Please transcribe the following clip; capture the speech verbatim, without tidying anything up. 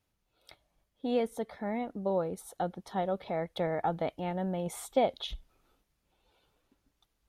He is the current voice of the title character of the anime Stitch.